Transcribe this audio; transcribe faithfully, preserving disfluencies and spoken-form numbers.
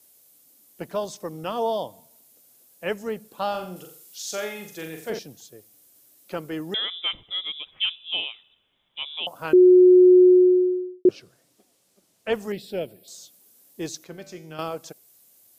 Because from now on, every pound saved in efficiency can be re- Every service is committing now to